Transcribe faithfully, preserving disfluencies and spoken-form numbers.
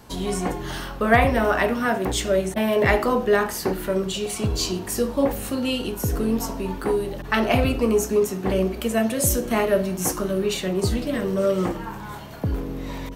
to use it, but right now I don't have a choice, and I got black soap from Juicy Cheek, so hopefully it's going to be good and everything is going to blend, because I'm just so tired of the discoloration. It's really annoying.